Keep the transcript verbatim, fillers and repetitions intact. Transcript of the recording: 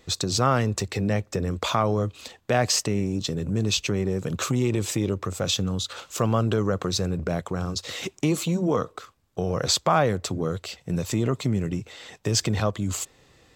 It's designed to connect and empower backstage and administrative and creative theater professionals from underrepresented backgrounds. If you work or aspire to work in the theater community, this can help you